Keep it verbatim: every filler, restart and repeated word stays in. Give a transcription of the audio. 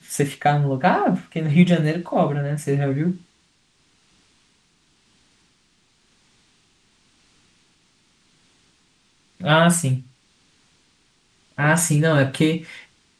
Você ficar no lugar, ah, porque no Rio de Janeiro cobra, né? Você já viu? Ah, sim. Ah, sim, não, é porque